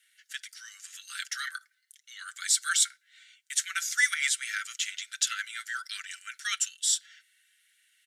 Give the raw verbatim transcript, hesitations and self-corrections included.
fit the groove of a live drummer, or vice versa. It's one of three ways we have of changing the timing of your audio in Pro Tools.